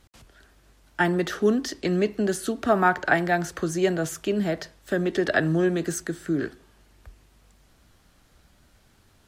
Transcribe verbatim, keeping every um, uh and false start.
Ein mit Hund inmitten des Supermarkteingangs posierender Skinhead vermittelt ein mulmiges Gefühl.